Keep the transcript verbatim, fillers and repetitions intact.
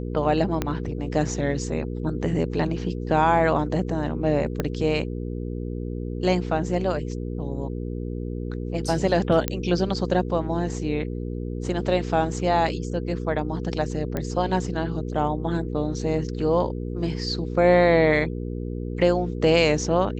todas las mamás tienen que hacerse antes de planificar o antes de tener un bebé, porque la infancia lo es todo. La infancia lo es Sí, todo. Incluso nosotras podemos decir, si nuestra infancia hizo que fuéramos esta clase de personas, si nos dejó traumas, entonces yo me súper pregunté eso